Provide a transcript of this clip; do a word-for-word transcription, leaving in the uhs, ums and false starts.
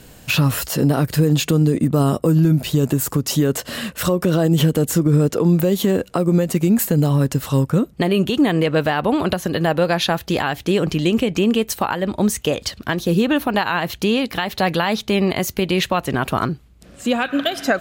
Schafft in der Aktuellen Stunde über Olympia diskutiert. Frauke Reinig hat dazu gehört. Um welche Argumente ging es denn da heute, Frauke? Na, den Gegnern der Bewerbung, und das sind in der Bürgerschaft die AfD und die Linke, denen geht es vor allem ums Geld. Antje Hebel von der AfD greift da gleich den S P D-Sportsenator an. Sie hatten recht, Herr